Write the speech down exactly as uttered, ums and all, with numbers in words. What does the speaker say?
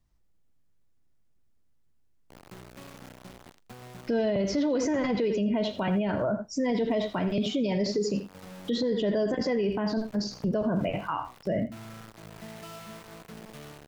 对，其实我现在就已经开始怀念了，现在就开始怀念去年的事情，就是觉得在这里发生的事情都很美好。对，